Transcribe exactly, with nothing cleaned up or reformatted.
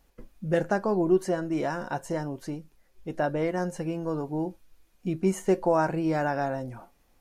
Bertako gurutze handia atzean utzi, eta beherantz egingo dugu Ipiztekoarriaragaraino.